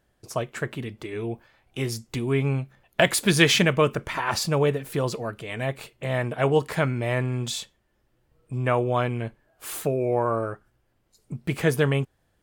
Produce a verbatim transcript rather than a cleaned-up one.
it's like tricky to do is doing exposition about the past in a way that feels organic. And I will commend No One for, because their main